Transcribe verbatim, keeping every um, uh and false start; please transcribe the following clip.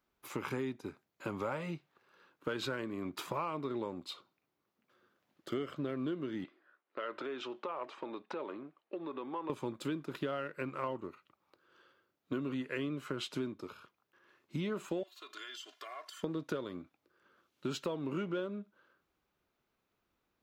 vergeten. En wij, wij zijn in het vaderland. Terug naar Numeri, naar het resultaat van de telling onder de mannen van twintig jaar en ouder. Numeri één vers twintig. Hier volgt het resultaat van de telling. De stam Ruben